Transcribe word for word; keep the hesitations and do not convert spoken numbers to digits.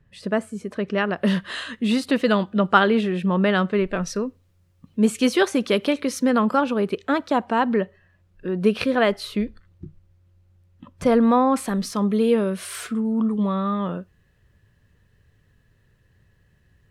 Je sais pas si c'est très clair là. Juste le fait d'en, d'en parler, je, je m'en mêle un peu les pinceaux. Mais ce qui est sûr, c'est qu'il y a quelques semaines encore, j'aurais été incapable euh, d'écrire là-dessus. Tellement ça me semblait euh, flou, loin. Euh...